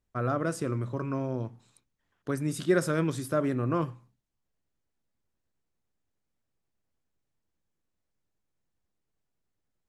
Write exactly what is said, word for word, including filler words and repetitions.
palabras y a lo mejor no, pues ni siquiera sabemos si está bien o no.